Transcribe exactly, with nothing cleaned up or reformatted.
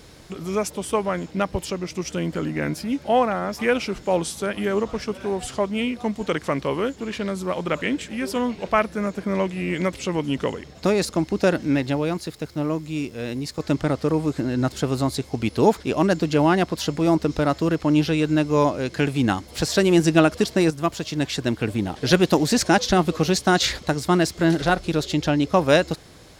zastosowań na potrzeby sztucznej inteligencji oraz pierwszy w Polsce i Europie Środkowo-Wschodniej komputer kwantowy, który się nazywa Odra pięć i jest on oparty na technologii nadprzewodnikowej. To jest komputer działający w technologii niskotemperaturowych nadprzewodzących qubitów i one do działania potrzebują temperatury poniżej jednego Kelwina. W przestrzeni międzygalaktycznej jest dwa przecinek siedem Kelwina. Żeby to uzyskać, trzeba wykorzystać tak zwane sprężarki rozcieńczalnikowe. To